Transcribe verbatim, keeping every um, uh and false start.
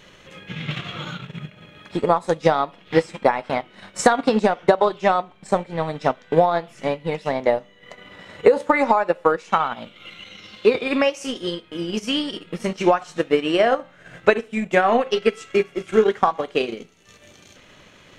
He can also jump. This guy can't. Some can jump double jump. Some can only jump once. And here's Lando. It was pretty hard the first time. It, it makes it e easy since you watch the video. But if you don't, it gets it, it's really complicated.